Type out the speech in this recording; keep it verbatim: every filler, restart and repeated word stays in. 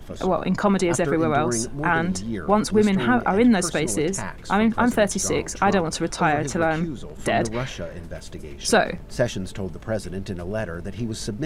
well, in comedy as everywhere else. And once women ha- are in those spaces, I'm, I'm thirty-six, I don't want to retire until I'm dead. So, Sessions told the president in a letter that he was submitting